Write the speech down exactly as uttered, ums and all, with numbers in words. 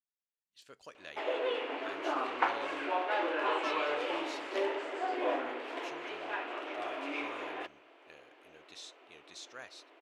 It's quite late, and she can hear children's voices, children, you know, crying and uh, you know, dis, you know, distressed.